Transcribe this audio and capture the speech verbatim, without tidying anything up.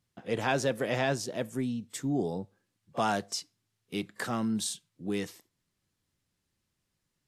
It has every, it has every tool, but it comes with